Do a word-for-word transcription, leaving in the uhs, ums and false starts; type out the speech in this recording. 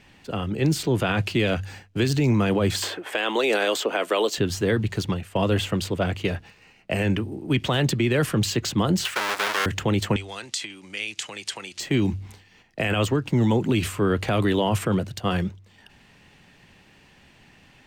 Um, in Slovakia, visiting my wife's family, and I also have relatives there because my father's from Slovakia. And we plan to be there from six months, from November twenty twenty-one to May twenty twenty-two. And I was working remotely for a Calgary law firm at the time.